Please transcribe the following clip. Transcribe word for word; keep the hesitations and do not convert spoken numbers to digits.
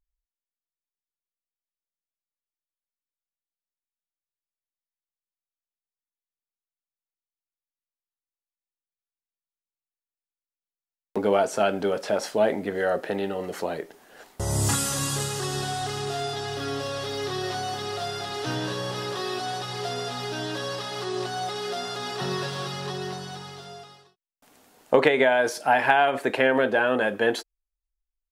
We'll go outside and do a test flight and give you our opinion on the flight. Okay guys, I have the camera down at bench